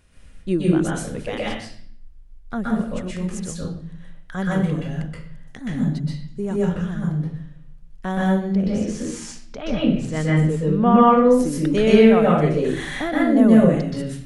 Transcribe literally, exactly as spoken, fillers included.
You, you mustn't forget. forget. I've got, I've got your pistol, and your dirk, and the upper, the upper hand, and a sustained sense of moral superiority, and no end of